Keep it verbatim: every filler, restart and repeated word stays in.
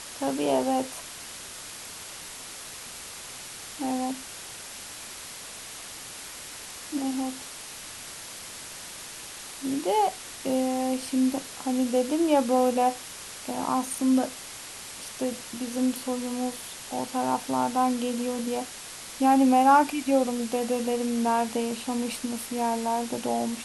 Tabii, evet. Evet. Evet. Bir de e, şimdi hani dedim ya böyle e, aslında işte bizim soyumuz o taraflardan geliyor diye. Yani merak ediyorum dedelerim nerede yaşamış, nasıl yerlerde doğmuş.